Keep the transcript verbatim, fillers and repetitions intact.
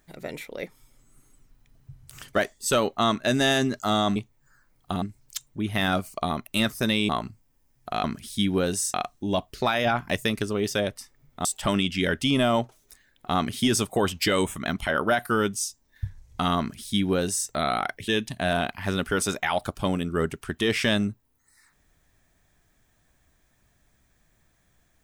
eventually. Right. So, um, and then um, um, we have um, Anthony. Um, um, he was uh, La Playa, I think is the way you say it. Uh, Tony Giardino. Um, he is, of course, Joe from Empire Records. Um, he was uh, he did uh, has an appearance as Al Capone in Road to Perdition.